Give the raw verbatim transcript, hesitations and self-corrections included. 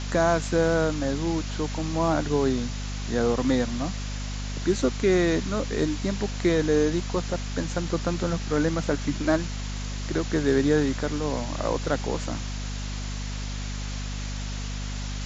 casa, me ducho, como algo y, y a dormir, ¿no? Pienso que no, el tiempo que le dedico a estar pensando tanto en los problemas al final, creo que debería dedicarlo a otra cosa.